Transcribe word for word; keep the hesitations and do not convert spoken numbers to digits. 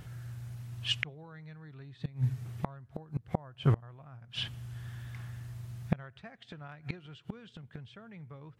Storing and releasing are important parts of our lives. And our text tonight gives us wisdom concerning both